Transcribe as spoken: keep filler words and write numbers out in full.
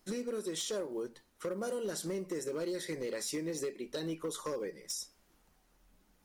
Libros de Sherwood formaron las mentes de varias generaciones de británicos jóvenes.